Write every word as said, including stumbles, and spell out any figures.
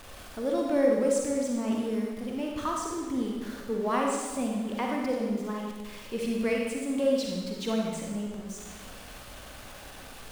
A little bird whispers in my ear that it may possibly be the wisest thing he ever did in his life if he breaks his engagement to join us at Naples.